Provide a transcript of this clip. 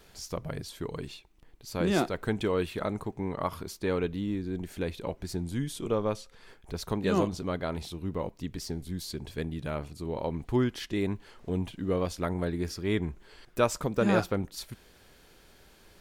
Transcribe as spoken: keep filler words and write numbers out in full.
das dabei ist für euch. Das heißt, ja. da könnt ihr euch angucken, ach, ist der oder die, sind die vielleicht auch ein bisschen süß oder was? Das kommt ja, ja sonst immer gar nicht so rüber, ob die ein bisschen süß sind, wenn die da so am Pult stehen und über was Langweiliges reden. Das kommt dann ja. erst beim Z-